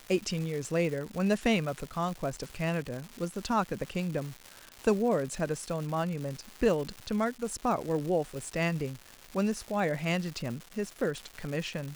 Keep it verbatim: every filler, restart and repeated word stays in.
Eighteen years later, when the fame of the conquest of Canada was the talk of the kingdom, the Wards had a stone monument built to mark the spot where Wolfe was standing when the squire handed him his first commission.